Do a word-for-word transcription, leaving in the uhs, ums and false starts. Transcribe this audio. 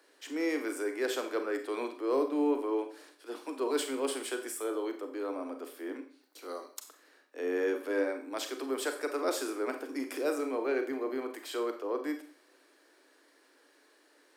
שמי, וזה הגיע שם גם לעיתונות בהודו, והוא הוא דורש מראש ממשלת ישראל להוריד את הבירה מהמדפים. כן. ומה שכתוב בהמשך כתבה, שזה באמת המקרה הזה מעורר עדים רבים בתקשורת ההודית.